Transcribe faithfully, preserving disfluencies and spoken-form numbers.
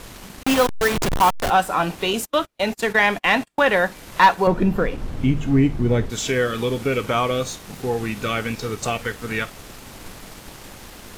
Feel free to talk to us on Facebook, Instagram, and Twitter at Woken Free. Each week, we like to share a little bit about us before we dive into the topic for the episode.